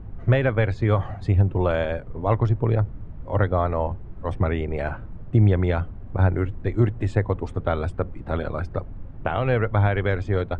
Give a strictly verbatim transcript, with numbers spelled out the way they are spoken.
Meidän versio, siihen tulee valkosipulia, oreganoa, rosmariinia, timjamia, vähän yrtti, yrttisekoitusta, tällaista italialaista. Tää on vähän eri versioita.